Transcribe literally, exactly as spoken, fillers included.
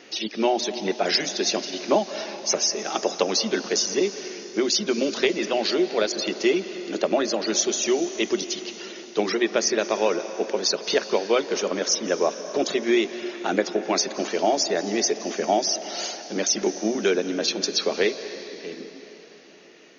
scientifiquement ce qui n'est pas juste scientifiquement, ça c'est important aussi de le préciser, mais aussi de montrer les enjeux pour la société, notamment les enjeux sociaux et politiques. Donc je vais passer la parole au professeur Pierre Corvol, que je remercie d'avoir contribué à mettre au point cette conférence et à animer cette conférence. Merci beaucoup de l'animation de cette soirée.